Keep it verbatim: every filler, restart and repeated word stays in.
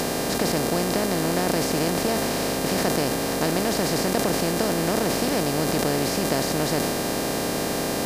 que se encuentran en una residencia. Fíjate, al menos el sesenta por ciento no recibe ningún tipo de visitas. No sé